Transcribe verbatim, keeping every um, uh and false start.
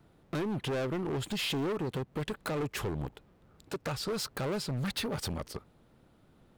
أمۍ ड्رایورن اوس نہٕ شیٚیو رٮ۪تو پٮ۪ٹھٕ کلہٕ چھوٚلمُت تہٕ تس ٲس کلس مچھ وژھمژٕ۔